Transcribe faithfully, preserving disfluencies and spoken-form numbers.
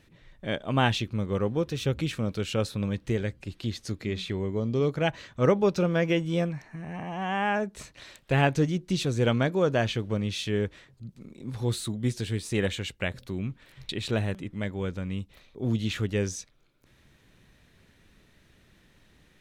A másik meg a robot, és a kisvonatosra azt mondom, hogy tényleg egy kis cuki és jól gondolok rá. A robotra meg egy ilyen, hát... Tehát, hogy itt is azért a megoldásokban is hosszú, biztos, hogy széles a spektrum, és lehet itt megoldani úgy is, hogy ez